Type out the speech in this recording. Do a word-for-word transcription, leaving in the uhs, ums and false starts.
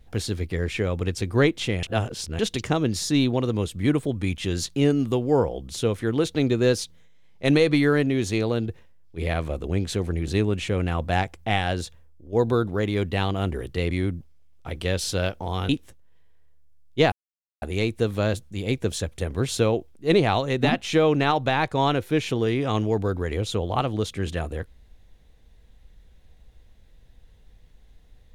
Pacific Air Show, but it's a great chance just to come and see one of the most beautiful beaches in the world. So if you're listening to this, and maybe you're in New Zealand, we have uh, the Wings Over New Zealand show now back as Warbird Radio Down Under. It debuted, I guess, uh, on eighth. Yeah, the eighth of uh, the eighth of September. So anyhow, mm-hmm. that show now back on officially on Warbird Radio. So a lot of listeners down there.